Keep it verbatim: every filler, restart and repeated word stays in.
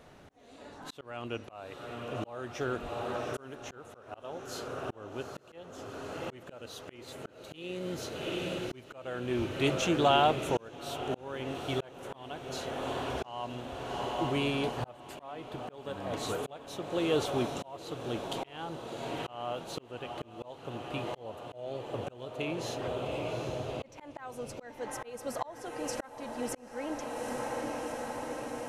surrounded by larger furniture for adults. We're with the kids. We've got a space for teens. We've got our new DigiLab for exploring electronics. Um, we have tried to build it as flexibly as we possibly can uh, so that it can welcome people of all abilities. The ten thousand square foot space was also constructed using green tape.